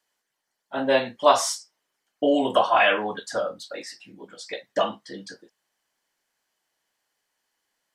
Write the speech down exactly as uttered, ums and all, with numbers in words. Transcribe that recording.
And then plus all of the higher order terms basically will just get dumped into this.